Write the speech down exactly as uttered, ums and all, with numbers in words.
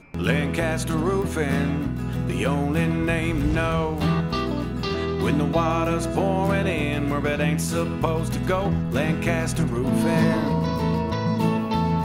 Lancaster Roofing, the only name to know. When the water's pouring in where it ain't supposed to go. Lancaster Roofing.